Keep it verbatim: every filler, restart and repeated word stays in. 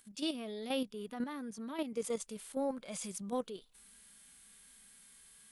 Dear lady, the man's mind is as deformed as his body.